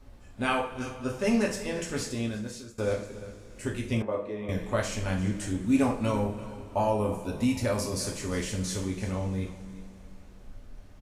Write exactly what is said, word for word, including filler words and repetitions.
Now, the, the thing that's interesting, and this is the, the tricky thing about getting a question on YouTube, we don't know all of the details of the situation, so we can only